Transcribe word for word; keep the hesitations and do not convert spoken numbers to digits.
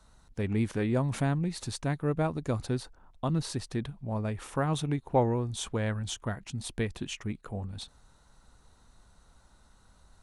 They leave their young families to stagger about the gutters, unassisted, while they frowsily quarrel and swear and scratch and spit at street corners.